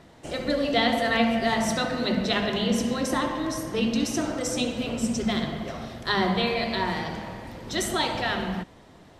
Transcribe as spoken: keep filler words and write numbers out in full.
It really does, and I've uh, spoken with Japanese voice actors. They do some of the same things to them. Uh, they're uh, just like um,